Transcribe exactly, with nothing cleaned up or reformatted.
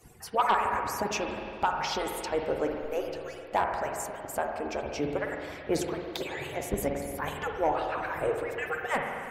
That's why I'm such a buckshiz type of like natally. That placement, Sun conjunct Jupiter, is gregarious, is excitable hive. We've never met